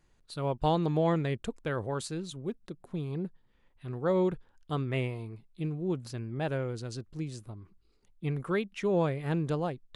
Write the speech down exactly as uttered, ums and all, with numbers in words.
So upon the morn they took their horses with the queen, and rode a-maying in woods and meadows as it pleased them, in great joy and delight.